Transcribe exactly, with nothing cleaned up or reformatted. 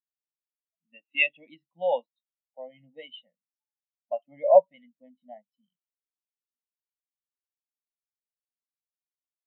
The theater is closed for renovations, but will reopen in twenty nineteen.